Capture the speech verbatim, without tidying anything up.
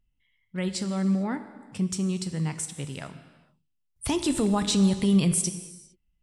Ready to learn more? Continue to the next video. Thank you for watching Yaqeen Institute.